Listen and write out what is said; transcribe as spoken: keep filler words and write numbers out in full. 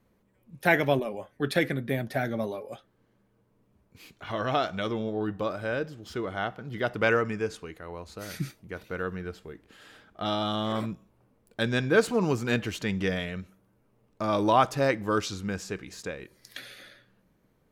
Tagovailoa. We're taking a damn Tagovailoa. All right, another one where we butt heads. We'll see what happens. You got the better of me this week, I will say. You got the better of me this week. Um, and then this one was an interesting game. Uh, La Tech versus Mississippi State.